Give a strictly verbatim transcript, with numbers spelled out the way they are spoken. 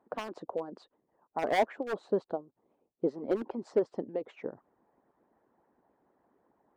consequence, our actual system is an inconsistent mixture.